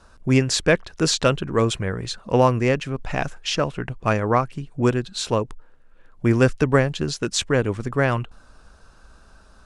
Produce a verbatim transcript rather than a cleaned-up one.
We inspect the stunted rosemaries along the edge of a path sheltered by a rocky, wooded slope. We lift the branches that spread over the ground.